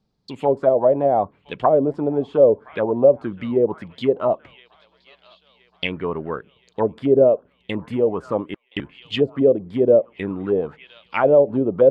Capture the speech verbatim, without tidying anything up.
Some folks out right now that probably listen to this show that would love to be able to get up and go to work, or get up and deal with some issue. Just be able to get up and live. I don't do the best